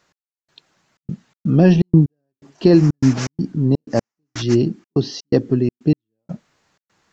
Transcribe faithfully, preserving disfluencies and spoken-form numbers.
Majlinda Kelmendi naît à Péjé, aussi appelée Péja.